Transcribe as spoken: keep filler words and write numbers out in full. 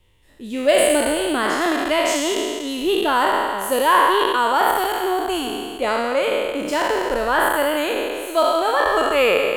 U S मध्ये माझ्या मित्राची ईव्ही कार जराही आवाज करत नव्हती, त्यामुळे तिच्यात प्रवास करणे स्वप्नवत होते.